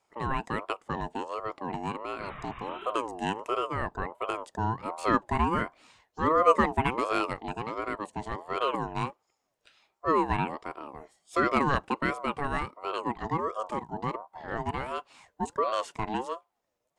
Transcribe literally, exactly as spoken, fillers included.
तो टफ वाली चीज़ें मैं थोड़ी देर में आपकी कॉन्फिडेंस गेन करेगा, कॉन्फिडेंस को एब्सॉर्ब करेगा, वो भी कॉन्फिडेंट हो जाएगा। लेकिन अगर आप उसके साथ फीडेड होंगे वो भी वरी होता रहेगा। सो इधर वो आपके पास बैठा हुआ है, वेरी गुड। अगर वो इधर उधर भाग रहा है उसको लैश कर लीजिए,